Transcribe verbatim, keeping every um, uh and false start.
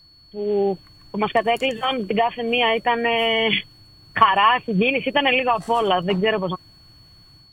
που, που μας κατέκλυζαν την κάθε μία ήταν ε, χαρά, συγκίνηση, ήταν λίγο απ' όλα. Δεν ξέρω πώς να